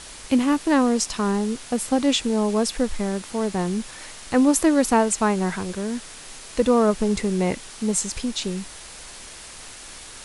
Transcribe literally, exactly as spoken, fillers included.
In half an hour's time, a sluttish meal was prepared for them, and whilst they were satisfying their hunger, the door opened to admit Missus Peachey.